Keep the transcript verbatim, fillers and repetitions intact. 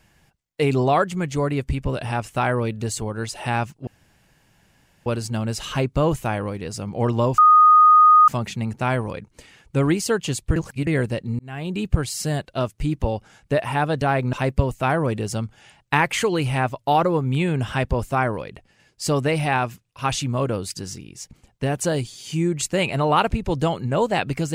A large majority of people that have thyroid disorders have what is known as hypothyroidism or low functioning thyroid. The research is pretty clear that ninety percent of people that have a diagnosed hypothyroidism actually have autoimmune hypothyroid. So they have Hashimoto's disease. That's a huge thing. And a lot of people don't know that because